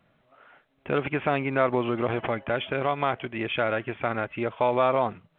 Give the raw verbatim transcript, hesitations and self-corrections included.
ترافیک سنگین در بزرگراه پایتخت تهران، محدودیت شهرک صنعتی خاوران.